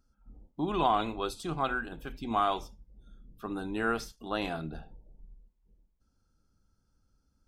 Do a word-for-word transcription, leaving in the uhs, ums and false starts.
Oolong was two hundred fifty miles from the nearest land.